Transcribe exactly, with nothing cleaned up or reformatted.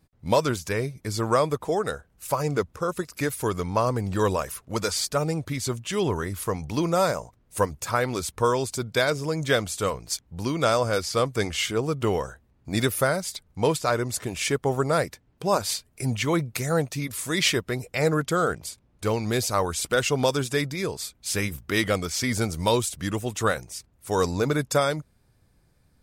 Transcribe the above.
Mother's Day is around the corner. Find the perfect gift for the mom in your life with a stunning piece of jewelry from Blue Nile. From timeless pearls to dazzling gemstones, Blue Nile has something she'll adore. Need it fast? Most items can ship overnight. Plus, enjoy guaranteed free shipping and returns. Don't miss our special Mother's Day deals. Save big on the season's most beautiful trends. For a limited time,